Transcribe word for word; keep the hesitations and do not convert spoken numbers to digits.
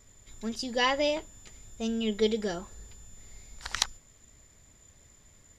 Once you got it, then you're good to go.